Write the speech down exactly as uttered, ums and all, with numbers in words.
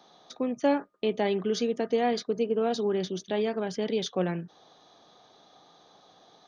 Hezkuntza eta inklusibitatea eskutik doaz gure sustraiak baserri eskolan.